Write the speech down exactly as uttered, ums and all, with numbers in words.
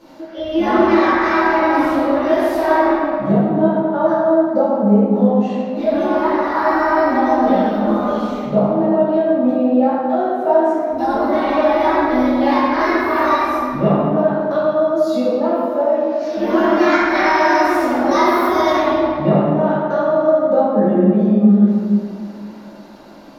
Et on a un sur le sol. Il y en a un dans les branches. Il y en a un dans les branches. Dans l'aquarium, il y a un phase. Dans l'aquarium, il y a un phase. Il y en a un sur la feuille. Il y en a un sur la feuille. Il y en a un dans le livre.